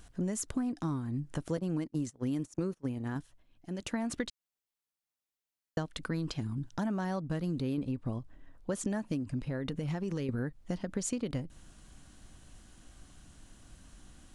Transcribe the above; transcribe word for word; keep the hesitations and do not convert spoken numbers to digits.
From this point on, the flitting went easily and smoothly enough, and the transportation itself to Greentown on a mild budding day in April was nothing compared to the heavy labor that had preceded it.